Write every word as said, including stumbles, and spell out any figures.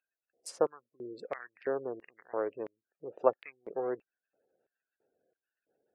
Some of these are German in origin, reflecting the origin